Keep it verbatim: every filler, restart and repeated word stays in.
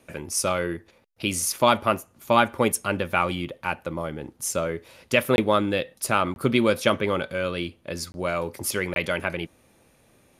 and so he's five punts, five points undervalued at the moment. So definitely one that um, could be worth jumping on early as well, considering they don't have any